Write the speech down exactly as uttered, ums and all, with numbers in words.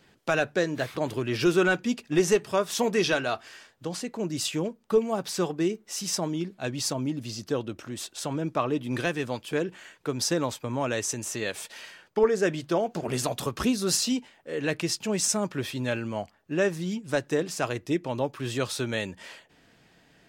Pas la peine d'attendre les Jeux Olympiques, les épreuves sont déjà là. Dans ces conditions, comment absorber six cent mille à huit cent mille visiteurs de plus, sans même parler d'une grève éventuelle comme celle en ce moment à la S N C F ? Pour les habitants, pour les entreprises aussi, la question est simple finalement. La vie va-t-elle s'arrêter pendant plusieurs semaines ?